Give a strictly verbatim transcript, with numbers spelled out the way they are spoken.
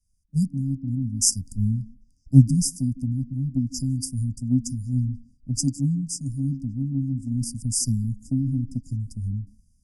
That night none of us slept well. I guessed that there might now be a chance for her to reach her home, and she dreamed she heard the whirring voice of her soul call her to come to him.